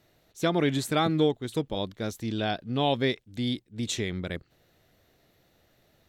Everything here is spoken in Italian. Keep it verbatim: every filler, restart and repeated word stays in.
Stiamo registrando questo podcast il nove di dicembre.